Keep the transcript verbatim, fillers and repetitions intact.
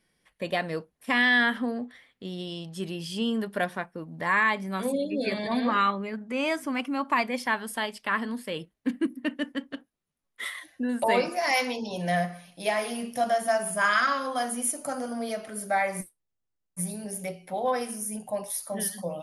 pegar meu carro e ir dirigindo para a faculdade. Nossa, eu dirigia tão Uhum. mal. Meu Deus, como é que meu pai deixava eu sair de carro? Eu não sei. Não Pois sei. é, menina. E aí todas as aulas, isso quando não ia para os barzinhos depois, os encontros com os